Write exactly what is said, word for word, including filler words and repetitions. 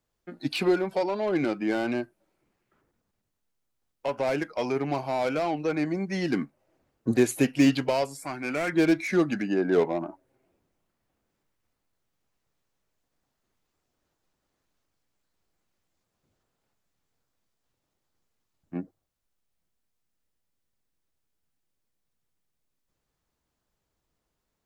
İki bölüm falan oynadı yani. Adaylık alır mı hala ondan emin değilim. Destekleyici bazı sahneler gerekiyor gibi geliyor bana. Hı.